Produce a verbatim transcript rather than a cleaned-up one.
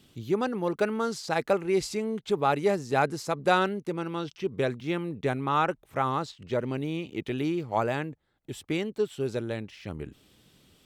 یِمَن مُلکَن منٛز سائیکل ریسنگ چھِ واریاہ زیادٕ سپدان تِمَن منٛز چھِ Belgium, Denmark, France, Germany, Italy, Holland, Spain تہٕ سوئٹزرلینڈ شٲمِل۔